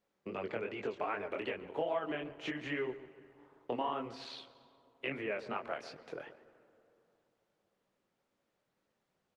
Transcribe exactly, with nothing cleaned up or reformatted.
on kind of the details behind that. But again, Mecole Hardman, Juju, Lamons, M V S not practicing today.